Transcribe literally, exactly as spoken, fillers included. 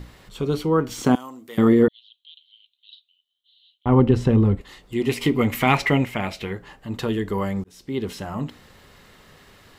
So this word sound barrier, I would just say, look, you just keep going faster and faster until you're going the speed of sound.